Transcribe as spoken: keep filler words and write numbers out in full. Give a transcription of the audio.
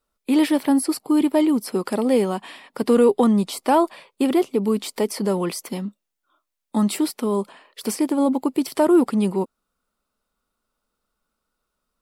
Или же французскую революцию Карлейла, которую он не читал и вряд ли будет читать с удовольствием. Он чувствовал, что следовало бы купить вторую книгу